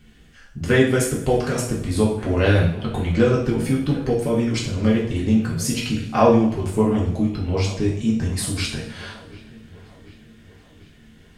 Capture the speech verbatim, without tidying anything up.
две хиляди и двеста подкаст епизод пореден. Ако ни гледате в YouTube, под това видео ще намерите и линк към всички аудиоплатформи, на които можете и да ни слушате.